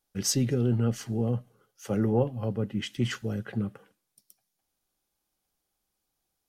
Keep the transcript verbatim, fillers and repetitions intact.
als Siegerin hervor, verlor aber die Stichwahl knapp.